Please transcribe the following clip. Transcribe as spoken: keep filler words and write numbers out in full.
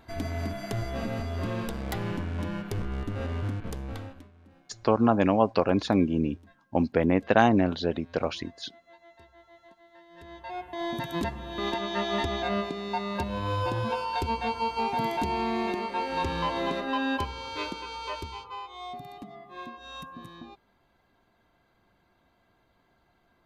Torna de nou al torrent sanguini, on penetra en els eritròcits.